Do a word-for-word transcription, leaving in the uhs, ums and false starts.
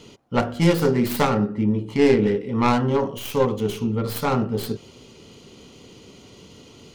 La chiesa dei santi Michele e Magno sorge sul versante settentrionale